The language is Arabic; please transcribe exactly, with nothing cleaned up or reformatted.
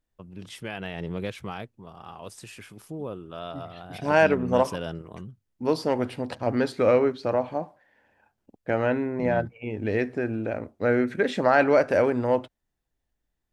طب اشمعنى يعني ما جاش معاك، ما عاوزتش تشوفه مش مش ولا عارف قديم بصراحة. مثلا ولا؟ بص انا ما كنتش متحمس له قوي بصراحة. كمان مم. يعني لقيت ال... ما بيفرقش معايا الوقت قوي ان هو